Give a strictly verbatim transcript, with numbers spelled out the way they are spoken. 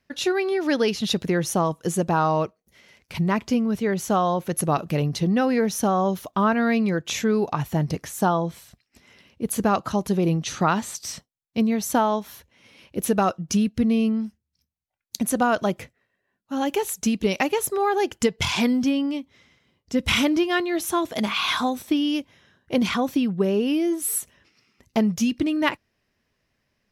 Nurturing your relationship with yourself is about connecting with yourself. It's about getting to know yourself, honoring your true, authentic self. It's about cultivating trust in yourself. It's about deepening. It's about like, well, I guess deepening, I guess more like depending, depending on yourself in a healthy, in healthy ways, and deepening that